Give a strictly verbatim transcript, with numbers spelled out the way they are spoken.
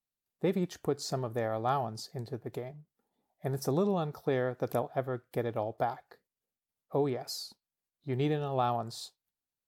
They've each put some of their allowance into the game, and it's a little unclear that they'll ever get it all back. Oh yes, you need an allowance